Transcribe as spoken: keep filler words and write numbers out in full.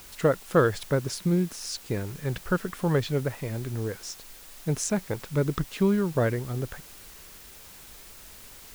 struck first by the smooth skin and perfect formation of the hand and wrist, and second by the peculiar writing on the paper.